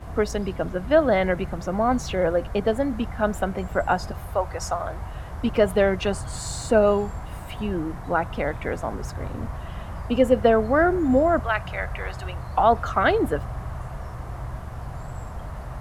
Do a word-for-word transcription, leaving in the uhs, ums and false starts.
person becomes a villain or becomes a monster, like it doesn't become something for us to focus on because there are just so few black characters on the screen. Because if there were more black characters doing all kinds of